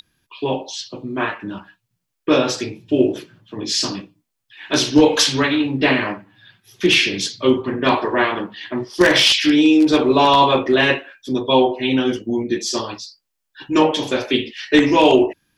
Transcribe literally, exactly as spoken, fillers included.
clots of magma bursting forth from its summit. As rocks rained down, fissures opened up around them, and fresh streams of lava bled from the volcano's wounded sides. Knocked off their feet, they rolled